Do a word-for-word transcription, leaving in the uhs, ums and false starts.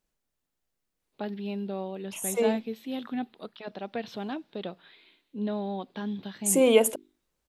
vas viendo los Sí, paisajes y alguna o- que otra persona, pero no tanta sí, gente. ya está.